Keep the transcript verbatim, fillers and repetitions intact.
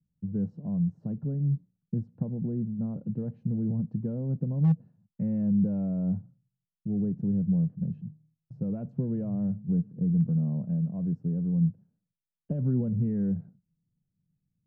this on cycling is probably not a direction that we want to go at the moment, and uh, we'll wait till we have more information. So that's where we are with Egan Bernal, and obviously everyone, everyone here